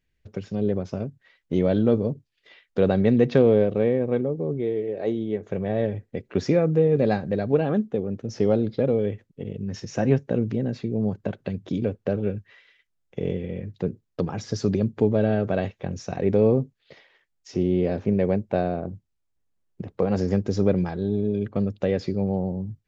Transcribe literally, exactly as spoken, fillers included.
personas le pasaba, igual loco, pero también de hecho es re, re loco que hay enfermedades exclusivas de, de la, de la pura mente, pues entonces igual, claro, es, es necesario estar bien, así como estar tranquilo, estar, eh, to- tomarse su tiempo para, para descansar y todo, si a fin de cuentas después uno se siente súper mal cuando está ahí así como